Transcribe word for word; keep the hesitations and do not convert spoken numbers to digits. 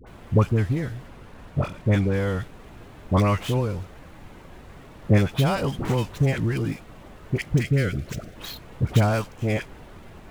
but they're here, uh, and they're on our soil. And a child, well, can't really take care of themselves. A child can't